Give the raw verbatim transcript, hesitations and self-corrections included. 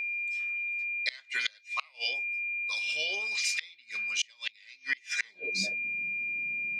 After that foul, the whole stadium was yelling angry things.